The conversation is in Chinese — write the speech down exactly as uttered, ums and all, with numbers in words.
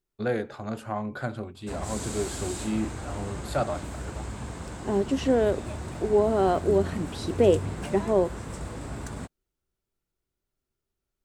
累，躺在床上看手机，然后这个手机然后吓到你了，是吧？呃，就是我我很疲惫，然后